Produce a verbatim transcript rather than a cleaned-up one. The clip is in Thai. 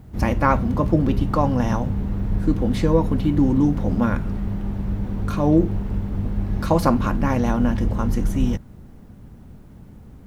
สายตาผมก็พุ่งไปที่กล้องแล้วคือผมเชื่อว่าคนที่ดูรูปผมอ่ะเขาเขาสัมผัสได้แล้วนะถึงความเซ็กซี่